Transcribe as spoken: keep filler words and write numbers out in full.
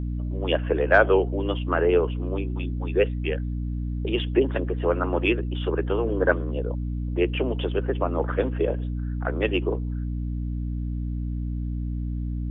muy acelerado, unos mareos muy, muy, muy bestias. Ellos piensan que se van a morir y sobre todo un gran miedo. De hecho, muchas veces van a urgencias al médico